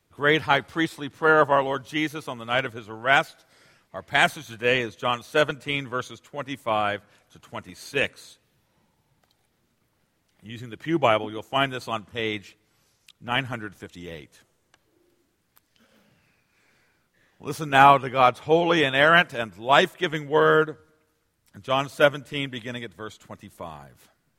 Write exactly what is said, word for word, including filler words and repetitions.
Great high priestly prayer of our Lord Jesus on the night of his arrest. Our passage today is John seventeen, verses twenty-five to twenty-six. Using the Pew Bible, you'll find this on page nine fifty-eight. Listen now to God's holy, inerrant, and life-giving word, John seventeen, beginning at verse twenty-five.